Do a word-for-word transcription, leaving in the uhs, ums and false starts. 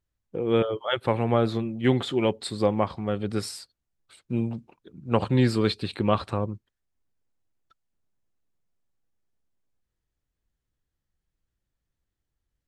Äh, einfach nochmal so einen Jungsurlaub zusammen machen, weil wir das n- noch nie so richtig gemacht haben.